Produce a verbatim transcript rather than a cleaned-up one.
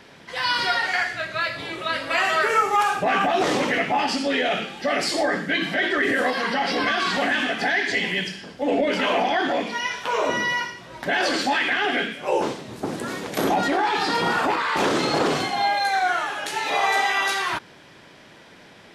Black Butler looking to possibly uh, try to score a big victory here over Joshua Masters. What happened to tag champions? Well, the boys got a hard hook. Masters fighting out of it. Off the ropes. Wow!